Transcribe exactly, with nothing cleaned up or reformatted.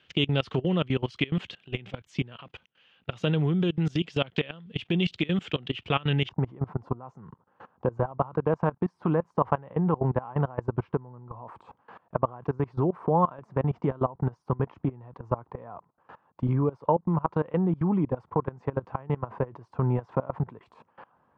Gegen das Coronavirus geimpft, lehnt Vakzine ab. Nach seinem Wimbledon-Sieg sagte er, ich bin nicht geimpft und ich plane nicht, mich impfen zu lassen. Der Serbe hatte deshalb bis zuletzt auf eine Änderung der Einreisebestimmungen gehofft. Er bereite sich so vor, als wenn ich die Erlaubnis zum Mitspielen hätte, sagte er. Die U S Open hatte Ende Juli das potenzielle Teilnehmerfeld des Turniers veröffentlicht.